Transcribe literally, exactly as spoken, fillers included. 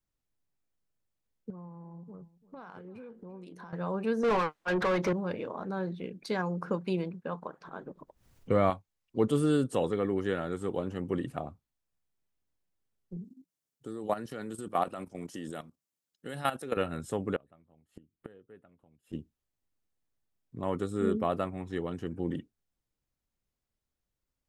哦，我对啊，就是不用理他，然后就这种人都一定会有啊，那就既然无可避免，就不要管他就好。对啊，我就是走这个路线啊，就是完全不理他，嗯，就是完全就是把他当空气这样，因为他这个人很受不了当空气，被被当空气，然后我就是把他当空气，完全不理。